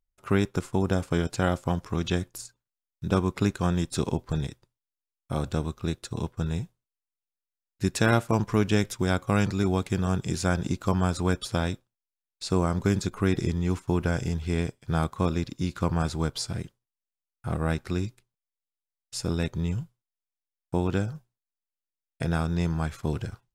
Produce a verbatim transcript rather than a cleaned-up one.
create the folder for your Terraform project. Double click on it to open it. I'll double click to open it. The Terraform project we are currently working on is an e-commerce website. So I'm going to create a new folder in here and I'll call it e-commerce website. I'll right click, select new folder, and I'll name my folder.